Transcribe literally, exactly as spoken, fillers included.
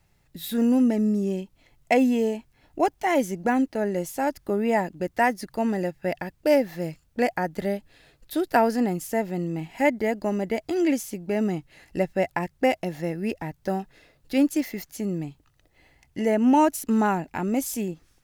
zu numemie eye wo tae zi gbãtɔ le South Korea gbetadukɔ me le ƒe akpe eve kple adre two thousand seven me heɖe egɔme ɖe Inglisigbe me le ƒe akpe eve wuiatɔ̃ twenty fifteen me le Mont Mall, amesi